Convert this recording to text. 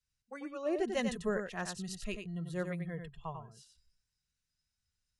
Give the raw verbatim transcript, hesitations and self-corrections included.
Were you related then to Birch? Asked Miss Peyton, observing her to pause.